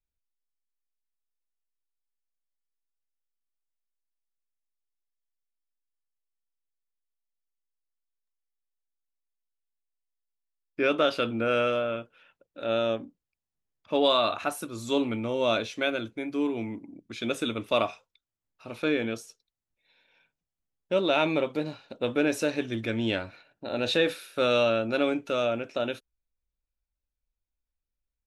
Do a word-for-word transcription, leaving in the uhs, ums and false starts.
ياض عشان آه، آه، هو حس بالظلم ان هو اشمعنى الاتنين دول ومش الناس اللي في الفرح. حرفيا يا اسطى. يلا يا عم، ربنا ربنا يسهل للجميع. انا شايف آه، ان انا وانت نطلع